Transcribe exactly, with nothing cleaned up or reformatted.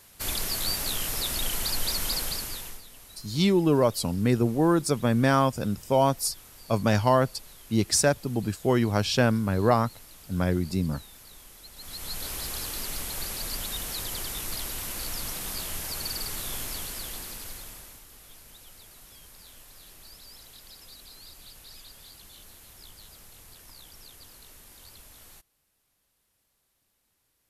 Yiu l'ratzon, may the words of my mouth and thoughts of my heart be acceptable before you, Hashem, my rock and my redeemer.